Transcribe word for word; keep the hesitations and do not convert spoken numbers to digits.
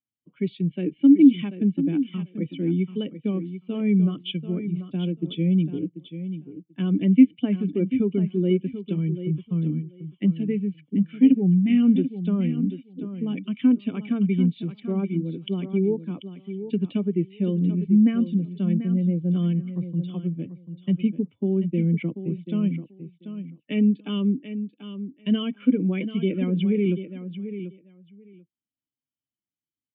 Christian, so something Christian, happens so something about halfway happens through. About You've let go of so much of what you started the journey with. Um, and this place is where pilgrims leave a stone from home. And so there's this incredible mound of stones. Like I can't tell, I can't begin to describe you what it's like. You walk up to the top of this hill and there's this mountain of stones and then there's an iron cross on top of it. And people pause there and drop their stones. And um and um and I couldn't wait to get there. I was really looking.